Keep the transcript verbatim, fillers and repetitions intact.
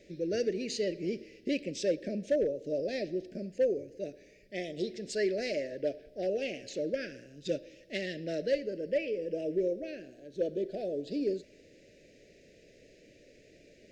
Beloved, he said he, he can say, come forth, uh, Lazarus, come forth. Uh, and he can say, lad, uh, alas, arise. Uh, and uh, they that are dead uh, will rise uh, because he is